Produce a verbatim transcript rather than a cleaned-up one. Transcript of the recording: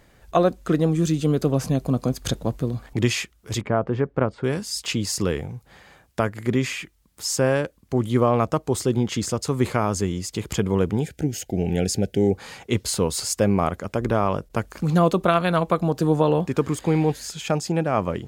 Ale klidně můžu říct, že mě to vlastně jako nakonec překvapilo. Když říkáte, že pracuje s čísly, tak když se podíval na ta poslední čísla, co vycházejí z těch předvolebních průzkumů, měli jsme tu Ipsos, Stemmark a tak dále, tak... Možná ho to právě naopak motivovalo. Tyto průzkumy moc šancí nedávají.